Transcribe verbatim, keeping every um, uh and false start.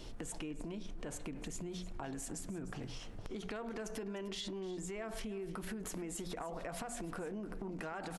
es geht nicht, das gibt es nicht, alles ist möglich. Ich glaube, dass wir Menschen sehr viel gefühlsmäßig auch erfassen können und gerade